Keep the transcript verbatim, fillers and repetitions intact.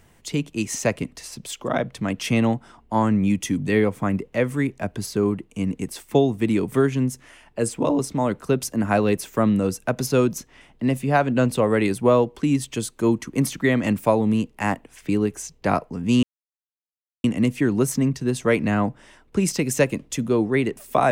take a second to subscribe to my channel on YouTube. There you'll find every episode in its full video versions, as well as smaller clips and highlights from those episodes. And if you haven't done so already as well, please just go to Instagram and follow me at felix dot levine. And if you're listening to this right now, please take a second to go rate it five